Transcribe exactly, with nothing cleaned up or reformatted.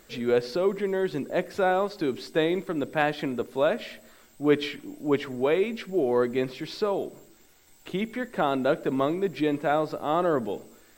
you as sojourners and exiles to abstain from the passion of the flesh, which which wage war against your soul. Keep your conduct among the Gentiles honorable,